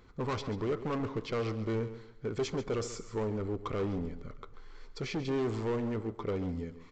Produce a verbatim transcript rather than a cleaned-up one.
No właśnie, bo jak mamy chociażby, weźmy teraz wojnę w Ukrainie, tak? Co się dzieje w wojnie w Ukrainie?